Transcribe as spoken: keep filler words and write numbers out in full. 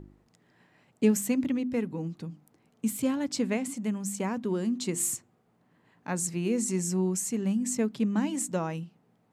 Eu sempre me pergunto, e se ela tivesse denunciado antes? Às vezes, o silêncio é o que mais dói.